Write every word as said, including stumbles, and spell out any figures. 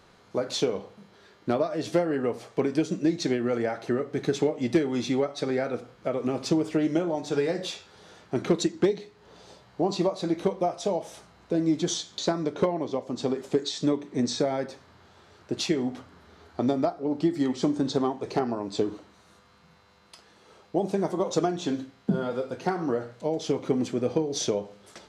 like so. Now that is very rough, but it doesn't need to be really accurate, because what you do is you actually add a, I don't know, two or three mil onto the edge and cut it big. Once you've actually cut that off, then you just sand the corners off until it fits snug inside the tube, and then that will give you something to mount the camera onto. One thing I forgot to mention, uh, that the camera also comes with a hole saw.